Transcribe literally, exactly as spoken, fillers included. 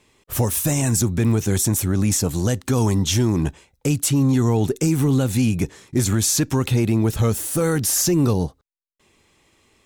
For fans who've been with her since the release of Let Go in June, eighteen-year-old Avril Lavigne is reciprocating with her third single.